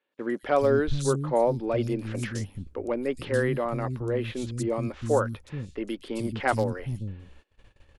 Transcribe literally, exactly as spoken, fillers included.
The repellers were called light infantry, but when they carried on operations beyond the fort, they became cavalry.